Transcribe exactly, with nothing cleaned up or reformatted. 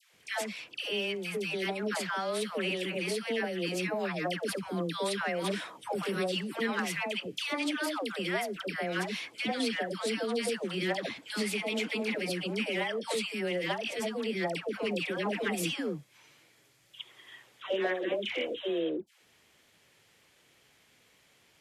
Eh, desde el año pasado, sobre el regreso de la violencia en Guayana, pues como todos sabemos, ocurrió allí una masacre. ¿Qué han hecho las autoridades? Porque además de anunciar consejos de seguridad, no sé si han hecho una intervención integral o si de verdad esa seguridad que prometieron ha permanecido. La noche, eh,